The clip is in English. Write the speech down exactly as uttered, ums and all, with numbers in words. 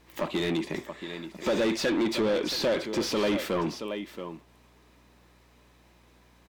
fucking anything. Fucking anything. But they sent me to a Cirque du Soleil film.